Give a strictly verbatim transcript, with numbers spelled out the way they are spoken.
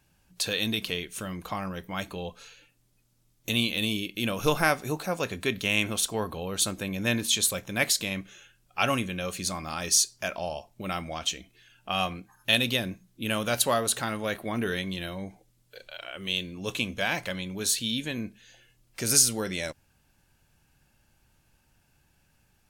to indicate from Connor McMichael. Any, any, you know, he'll have, he'll have like a good game. He'll score a goal or something. And then it's just like the next game, I don't even know if he's on the ice at all when I'm watching. Um, and again, you know, that's why I was kind of like wondering, you know, I mean, looking back, I mean, was he even, because this is where the